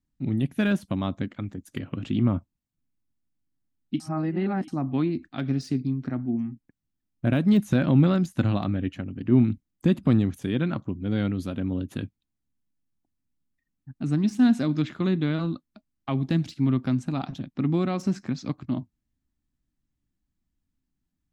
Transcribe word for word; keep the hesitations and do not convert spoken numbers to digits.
u některé z památek antického Říma. Lidé šla boj agresivním krabům. Radnice omylem strhla Američanovi dům. Teď po něm chce jeden a půl milionu za demolici. Zaměstnanec autoškoly dojel autem přímo do kanceláře. Proboural se skrz okno.